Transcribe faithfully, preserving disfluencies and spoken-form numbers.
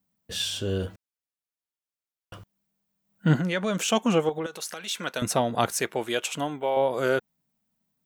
Ja byłem w szoku, że w ogóle dostaliśmy tę całą akcję powietrzną, bo